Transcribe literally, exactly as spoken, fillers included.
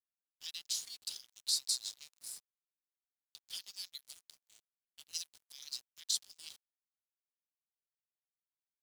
and in three time since his youth. Depending on your upbringing, it either provides an explanation